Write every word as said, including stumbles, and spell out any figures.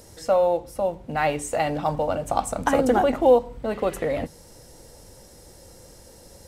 So, so nice and humble, and it's awesome. So I it's a really it. cool, really cool experience.